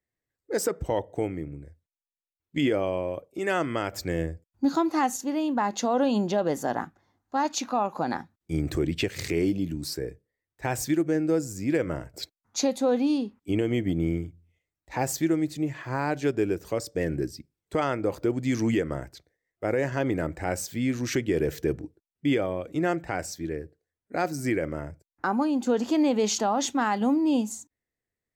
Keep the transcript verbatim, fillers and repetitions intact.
مثل پاکن میمونه. بیا اینم متنه. میخوام تصویر این بچه ها رو اینجا بذارم. باید چی کار کنم؟ اینطوری که خیلی لوسه. تصویر رو بنداز زیر متن. چطوری؟ اینو میبینی؟ تصویر رو میتونی هر جا دلت خواست بندازی. تو انداخته بودی روی متن. برای همینم تصویر روشو گرفته بود. بیا اینم تصویرت. رفت زیر متن. اما اینطوری که نوشته هاش معلوم نیست.